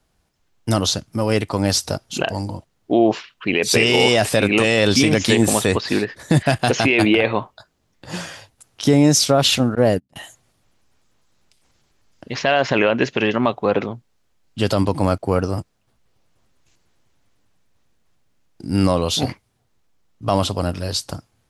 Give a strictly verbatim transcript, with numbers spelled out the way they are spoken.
No lo sé, me voy a ir con esta, La, supongo. uf, y le pegó. Sí, Siglo acerté el siglo quince, ¿cómo es quince. posible? Es así de viejo. ¿Quién es Russian Red? Esa la salió antes, pero yo no me acuerdo. Yo tampoco me acuerdo. No lo sé. Uf, Vamos a ponerle esta.